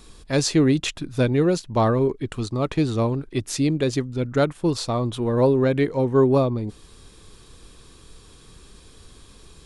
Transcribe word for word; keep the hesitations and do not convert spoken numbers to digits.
As he reached the nearest burrow, it was not his own. It seemed as if the dreadful sounds were already overwhelming.